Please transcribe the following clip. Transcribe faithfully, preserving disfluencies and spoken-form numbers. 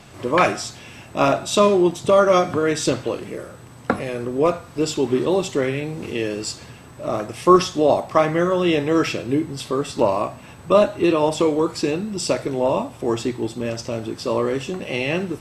device. Uh, so we'll start out very simply here. And what this will be illustrating is uh, the first law, primarily inertia, Newton's first law, but it also works in the second law, force equals mass times acceleration, and the